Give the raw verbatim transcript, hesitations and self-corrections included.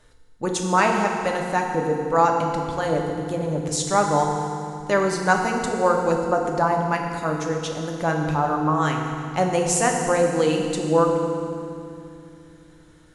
which might have been effective if brought into play at the beginning of the struggle, there was nothing to work with but the dynamite cartridge and the gunpowder mine, and they set bravely to work